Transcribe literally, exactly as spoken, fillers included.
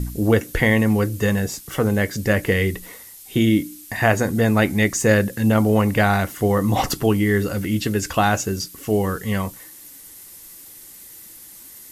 with pairing him with Dennis for the next decade. He hasn't been, like Nick said, a number one guy for multiple years of each of his classes for, you know,